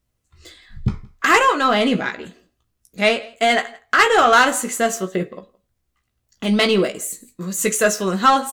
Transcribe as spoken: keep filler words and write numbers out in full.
I don't know anybody, okay? And I know a lot of successful people in many ways. Successful in health,